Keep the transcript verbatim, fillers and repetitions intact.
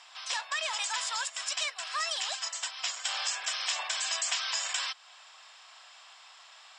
やっぱりあれが消失事件の犯人？